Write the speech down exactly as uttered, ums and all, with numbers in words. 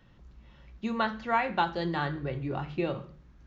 you must try butter naan when you are here